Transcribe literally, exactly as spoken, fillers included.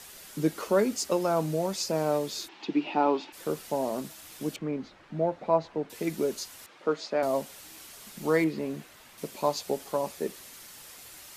The crates allow more sows to be housed per farm, which means more possible piglets per sow, raising the possible profit.